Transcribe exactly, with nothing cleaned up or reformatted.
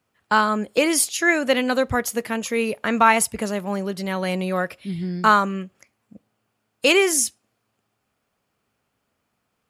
Um, it is true that in other parts of the country, I'm biased because I've only lived in L A and New York. Mm-hmm. Um, it is